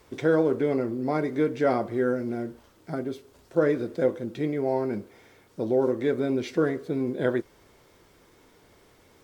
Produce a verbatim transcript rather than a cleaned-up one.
and Carol are doing a mighty good job here, and I, I just pray that they'll continue on, and the Lord will give them the strength and everything.